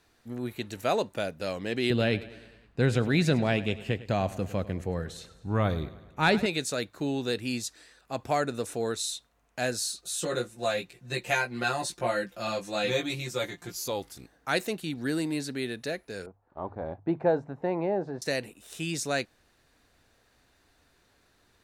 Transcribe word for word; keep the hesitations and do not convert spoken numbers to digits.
we could develop that, though. Maybe, like, there's a reason why he get kicked off the fucking Force. Right. I think it's, like, cool that he's a part of the Force as sort of, like, the cat and mouse part of, like... Maybe he's, like, a consultant. I think he really needs to be a detective. Okay. Because the thing is, is that he's, like...